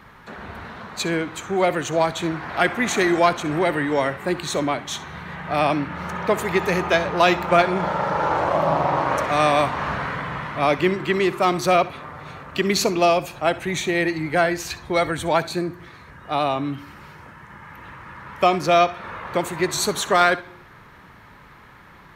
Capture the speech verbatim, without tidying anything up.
to, to whoever's watching. I appreciate you watching, whoever you are. Thank you so much. Um, don't forget to hit that like button. Uh, uh, give, give me a thumbs up. Give me some love. I appreciate it, you guys, whoever's watching. Um, thumbs up. Don't forget to subscribe.